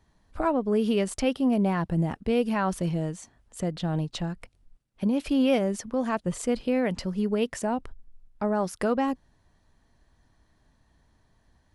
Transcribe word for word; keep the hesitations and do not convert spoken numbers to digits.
"Probably he is taking a nap in that big house of his," said Johnny Chuck. "And if he is, we'll have to sit here until he wakes up, or else go back